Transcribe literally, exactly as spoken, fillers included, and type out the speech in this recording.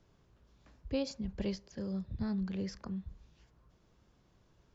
песня присцилла на английском